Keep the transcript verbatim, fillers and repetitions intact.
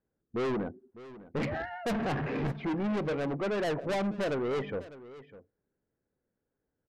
De una. Juninho Pernambucano era el Juanfer de ellos.